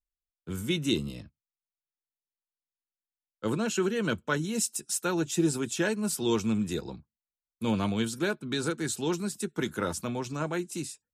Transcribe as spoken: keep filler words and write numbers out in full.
Введение. В наше время поесть стало чрезвычайно сложным делом. Но, на мой взгляд, без этой сложности прекрасно можно обойтись.